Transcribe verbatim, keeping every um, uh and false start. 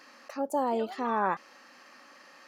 เข้าใจค่ะ